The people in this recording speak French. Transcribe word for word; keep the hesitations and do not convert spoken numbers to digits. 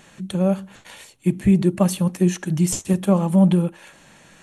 heures et puis de patienter jusqu'à dix-sept heures avant de